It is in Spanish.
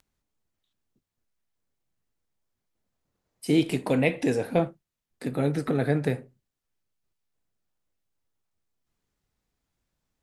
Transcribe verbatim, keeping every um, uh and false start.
Sí, que conectes, ajá. Que conectes con la gente.